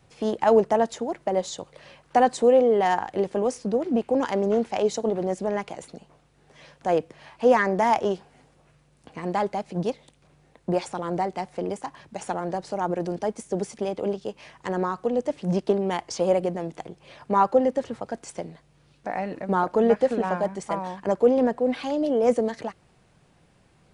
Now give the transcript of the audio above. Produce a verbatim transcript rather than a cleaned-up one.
في اول ثلاث شهور بلاش شغل. الثلاث شهور اللي في الوسط دول بيكونوا امنين في اي شغل بالنسبه لنا كاسنان. طيب هي عندها ايه؟ عندها التهاب في الجير، بيحصل عندها التهاب في اللثه، بيحصل عندها بسرعه برودونتايتس. تبصي تلاقي تقول لك ايه، انا مع كل طفل، دي كلمه شهيره جدا بتقلي، مع كل طفل فقدت سنه، مع كل طفل فقدت سنه. انا كل ما اكون حامل لازم اخلع